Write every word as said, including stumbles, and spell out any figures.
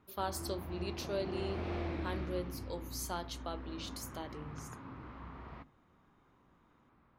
first of literally hundreds of such published studies.